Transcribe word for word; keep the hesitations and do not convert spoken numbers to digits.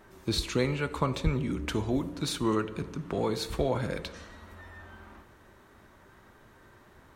The stranger continued to hold the sword at the boy's forehead.